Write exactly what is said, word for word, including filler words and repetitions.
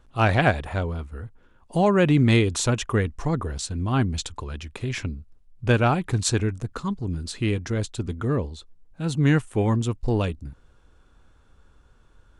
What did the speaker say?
I had, however, already made such great progress in my mystical education that I considered the compliments he addressed to the girls as mere forms of politeness.